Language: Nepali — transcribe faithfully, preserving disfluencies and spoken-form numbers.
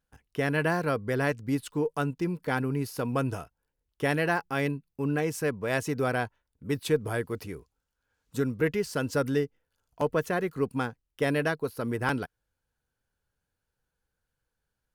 क्यानाडा र बेलायतबिचको अन्तिम कानुनी सम्बन्ध क्यानाडा ऐन उन्नाइस सय बयासीद्वारा विच्छेद भएको थियो, जुन ब्रिटिस संसदले औपचारिक रूपमा क्यानाडाको संविधानलाई